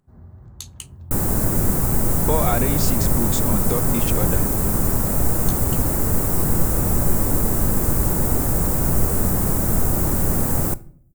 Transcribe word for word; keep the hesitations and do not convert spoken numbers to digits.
Or arrange six books on top each other.